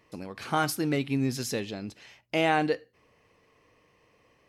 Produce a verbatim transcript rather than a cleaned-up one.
We're constantly making these decisions. And